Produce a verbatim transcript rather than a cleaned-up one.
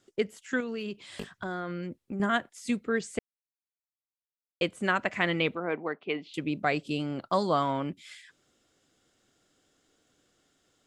it's truly um, not super safe. It's not the kind of neighborhood where kids should be biking alone.